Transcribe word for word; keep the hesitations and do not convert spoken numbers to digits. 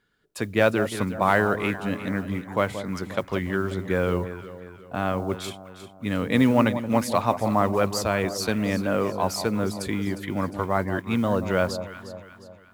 together some buyer agent interview questions a couple of years ago, uh, which, you know, anyone who wants to hop on my website, send me a note. I'll send those to you if you want to provide your email address.